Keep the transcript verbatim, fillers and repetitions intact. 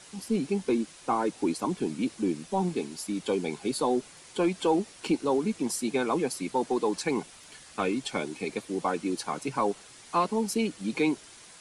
公司已經被大陪審團以聯邦刑事罪名起訴。最早揭露呢件事嘅《紐約時報》報導稱，喺長期嘅腐敗調查之後，亞當斯已經